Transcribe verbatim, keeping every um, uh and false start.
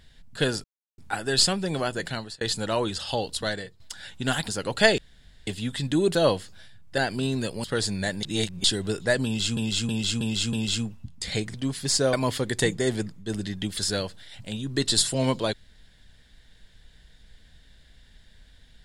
Because there's something about that conversation that always halts right at, you know, I can say, like, okay, if you can do it yourself, that means that one person that sure, but that means you means you means you means you means you take the do for self. That motherfucker take their ability to do for self, and you bitches form up like